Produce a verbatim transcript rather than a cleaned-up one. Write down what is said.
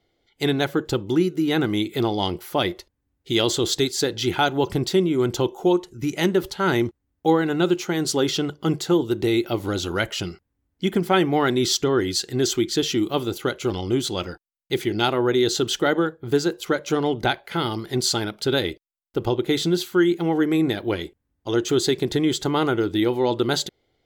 in an effort to bleed the enemy in a long fight. He also states that jihad will continue until, quote, the end of time, or in another translation, until the day of resurrection. You can find more on these stories in this week's issue of the Threat Journal newsletter. If you're not already a subscriber, visit threat journal dot com and sign up today. The publication is free and will remain that way. Alert U S A continues to monitor the overall domestic